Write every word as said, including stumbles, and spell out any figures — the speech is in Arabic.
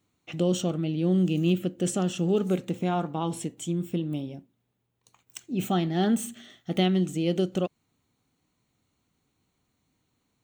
حداشر مليون جنيه في التسع شهور بارتفاع أربعة وستين بالمية. اي فاينانس هتعمل زيادة رأس